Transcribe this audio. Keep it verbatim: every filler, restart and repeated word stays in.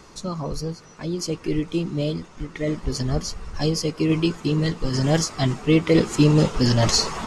It also houses high-security male pretrial prisoners, high-security female prisoners, and pretrial female prisoners.